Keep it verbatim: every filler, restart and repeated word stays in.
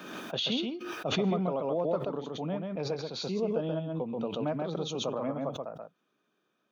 Així, afirma que la quota corresponent és excessiva tenint en compte els metres de soterrament afectat.